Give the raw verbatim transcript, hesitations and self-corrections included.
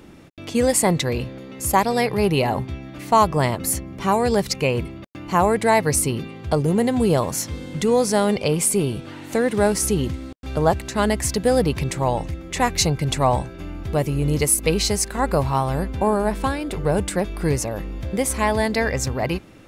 keyless entry, satellite radio, fog lamps, power liftgate, power driver seat, aluminum wheels, dual zone A C, third row seat, electronic stability control, traction control. Whether you need a spacious cargo hauler or a refined road trip cruiser, this Highlander is ready.